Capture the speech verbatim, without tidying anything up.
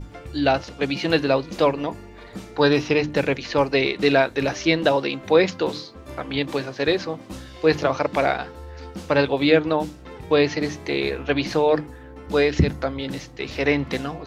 las revisiones del auditor, ¿no? Puede ser este revisor de, de, la, de la hacienda o de impuestos, también puedes hacer eso. Puedes trabajar para, para el gobierno, puedes ser este revisor, puedes ser también este gerente, ¿no?